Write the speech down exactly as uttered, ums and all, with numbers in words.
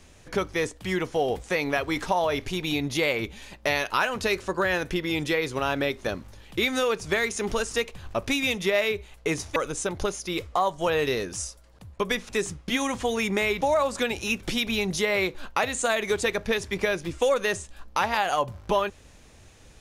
cook this beautiful thing that we call a P B and J, and I don't take for granted the P B and Js when I make them. Even though it's very simplistic, a P B and J is for the simplicity of what it is. But with this beautifully made, before I was going to eat P B and J, I decided to go take a piss because before this, I had a bunch